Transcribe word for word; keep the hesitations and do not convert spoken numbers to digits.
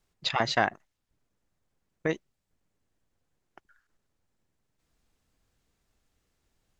ใช่ใช่เฮ้ย